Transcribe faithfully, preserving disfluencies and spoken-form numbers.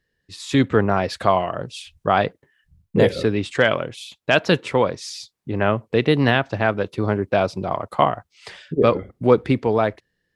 super nice cars, right? Next yeah. to these trailers. That's a choice. You know, they didn't have to have that two hundred thousand dollars car. Yeah. But what people like